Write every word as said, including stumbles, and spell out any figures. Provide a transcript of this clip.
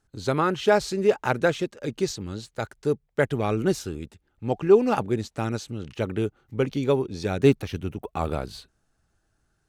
زمان شاہ سٕنٛدِ ارداہ شیتھ أکس منٛز تختہٕ پٮ۪ٹھٕ والنہٕ سۭتۍ مۄکلیٛوو نہٕ افغانستانس منٛز جگڑٕ، بٔلکہِ گوٚو زیادٕے تشددُک آغاز۔